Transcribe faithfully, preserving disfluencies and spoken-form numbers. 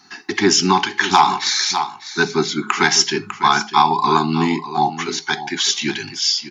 It is not a class that was requested by our alumni or prospective students.